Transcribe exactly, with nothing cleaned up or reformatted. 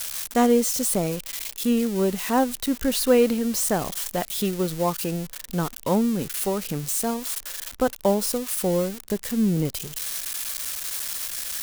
That is to say, he would have to persuade himself that he was walking not only for himself, but also for the community.